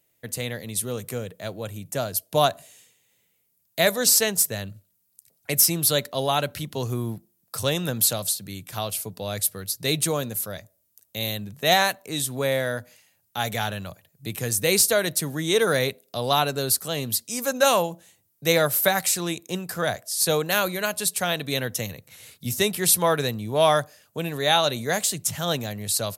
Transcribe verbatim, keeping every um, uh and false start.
entertainer, and he's really good at what he does. But ever since then, it seems like a lot of people who claim themselves to be college football experts, they join the fray. And that is where I got annoyed, because they started to reiterate a lot of those claims, even though they are factually incorrect. So now you're not just trying to be entertaining. You think you're smarter than you are, when in reality, you're actually telling on yourself